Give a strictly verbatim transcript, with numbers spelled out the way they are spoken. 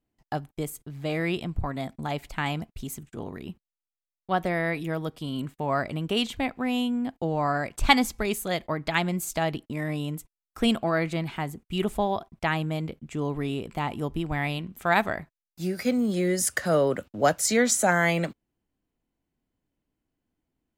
of this very important lifetime piece of jewelry. Whether you're looking for an engagement ring or tennis bracelet or diamond stud earrings, Clean Origin has beautiful diamond jewelry that you'll be wearing forever. You can use code What's Your Sign